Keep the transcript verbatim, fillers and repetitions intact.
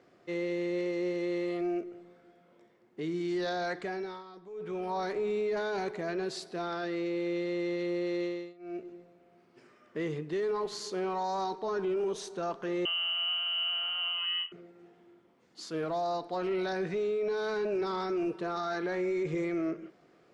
إياك نعبد وإياك نستعين اهدنا الصراط المستقيم صراط الذين أنعمت عليهم